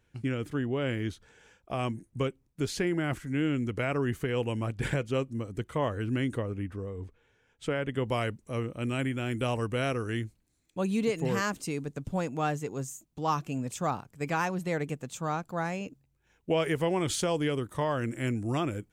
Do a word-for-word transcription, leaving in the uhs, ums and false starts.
you know, three ways. Um, but the same afternoon, the battery failed on my dad's other, the car, his main car that he drove. So I had to go buy a, a ninety-nine dollars battery. Well, you didn't for, have to, but the point was it was blocking the truck. The guy was there to get the truck, right? Well, if I want to sell the other car and, and run it,